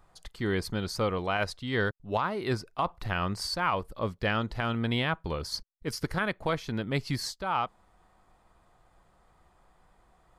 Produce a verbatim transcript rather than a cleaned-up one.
Curious Minnesota last year, why is Uptown south of downtown Minneapolis? It's the kind of question that makes you stop